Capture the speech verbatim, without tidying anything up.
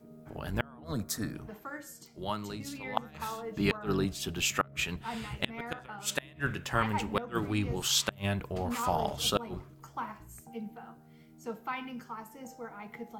And there are only two. The first One leads to life, the other leads to destruction. And because our standard determines whether we will stand or fall. So class info. So finding classes where I could like